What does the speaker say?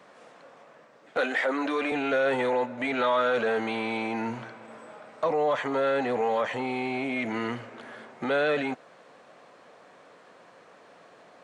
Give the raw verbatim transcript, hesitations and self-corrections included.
الحمد لله رب العالمين الرحمن الرحيم مالك